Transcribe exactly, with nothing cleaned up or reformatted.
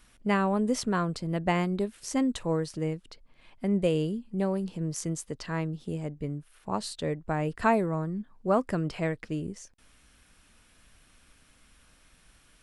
Now on this mountain a band of centaurs lived, and they, knowing him since the time he had been fostered by Chiron, welcomed Heracles.